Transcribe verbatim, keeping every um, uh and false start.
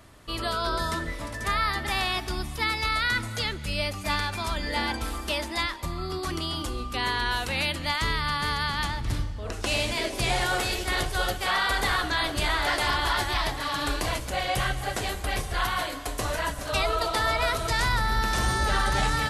Abre tus alas y empieza a volar, que es la única verdad. Porque en el cielo brilla el sol cada mañana, y la esperanza siempre está en tu corazón. En tu corazón. Nunca dejes